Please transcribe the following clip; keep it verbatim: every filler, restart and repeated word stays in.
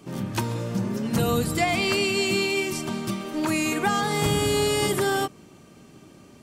Those days